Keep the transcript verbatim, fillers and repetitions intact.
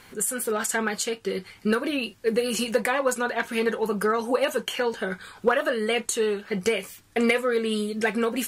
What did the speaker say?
since the last time I checked it. Nobody, the, he, the guy was not apprehended, or the girl, whoever killed her, whatever led to her death, and never really, like, nobody